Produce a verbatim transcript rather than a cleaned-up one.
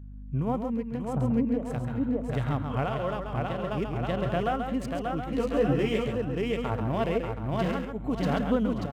ᱱᱚᱣᱟ ᱫᱚ ᱢᱤᱫᱴᱟᱝ ᱱᱚᱣᱟ ᱫᱚ ᱢᱤᱫᱴᱟᱝ ᱥᱟᱸᱜᱷᱟᱨ ᱡᱟᱦᱟᱸ ᱵᱷᱟᱲᱟ ᱚᱲᱟᱜ ᱵᱷᱟᱲᱟ ᱞᱟᱹᱜᱤᱫ ᱡᱟᱞᱟᱞ ᱯᱷᱤᱥ ᱞᱟᱹᱭ ᱞᱟᱹᱭ ᱟᱨ ᱱᱚᱣᱟ ᱨᱮ ᱡᱟᱦᱟᱸ ᱩᱠᱩ ᱪᱟᱨᱡ ᱵᱟᱹᱱᱩᱜᱼᱟ